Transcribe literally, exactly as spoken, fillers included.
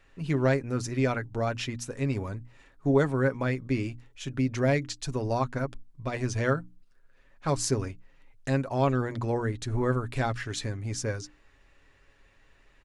You write in those idiotic broadsheets that anyone, whoever it might be, should be dragged to the lockup by his hair? How silly. And honor and glory to whoever captures him, he says.